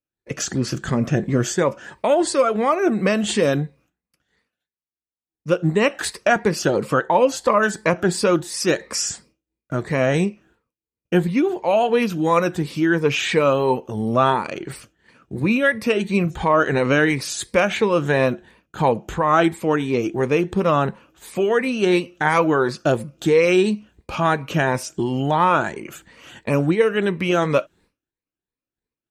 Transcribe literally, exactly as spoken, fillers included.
exclusive content yourself. Also, I wanted to mention the next episode for All Stars episode six. Okay? If you've always wanted to hear the show live, we are taking part in a very special event called Pride forty-eight, where they put on forty-eight hours of gay podcasts live. And we are going to be on the